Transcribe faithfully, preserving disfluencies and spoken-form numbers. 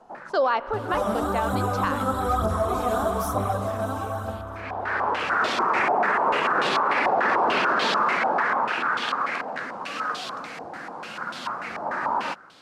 So I put my foot down in time.